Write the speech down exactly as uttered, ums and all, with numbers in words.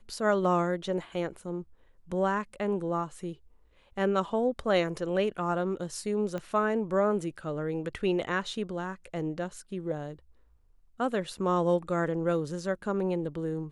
lips are large and handsome, black and glossy, and the whole plant in late autumn assumes a fine bronzy coloring between ashy black and dusky red. Other small old garden roses are coming into bloom.